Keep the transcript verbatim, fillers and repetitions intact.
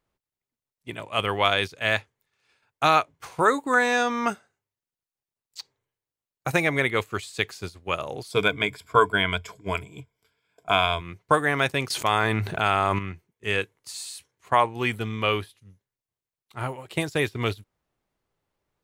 you know, otherwise, eh. Uh, program, I think I'm going to go for six as well. So that makes program a twenty. Um, program, I think, is fine. Um, it's probably the most, I can't say it's the most